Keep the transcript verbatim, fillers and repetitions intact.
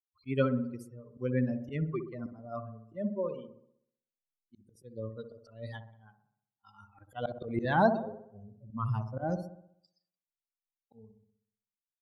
giro en el que se vuelven al tiempo y quedan parados en el tiempo y, y entonces los retrotraes acá, a, acá a la actualidad o, o más atrás. O,